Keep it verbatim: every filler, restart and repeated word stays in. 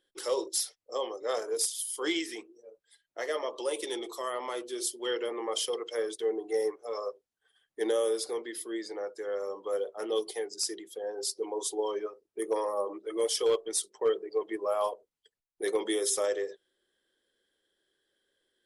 Coats. Oh, my God, that's freezing. I got my blanket in the car. I might just wear it under my shoulder pads during the game. Uh, you know, it's going to be freezing out there. Um, but I know Kansas City fans, the most loyal. They're going um, they're going to show up and support. They're going to be loud. They're going to be excited.